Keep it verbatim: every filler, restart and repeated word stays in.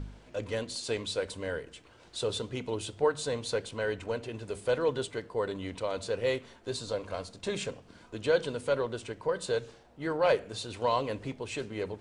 against same-sex marriage. So some people who support same-sex marriage went into the federal district court in Utah and said, hey, this is unconstitutional. The judge in the federal district court said, you're right, this is wrong, and people should be able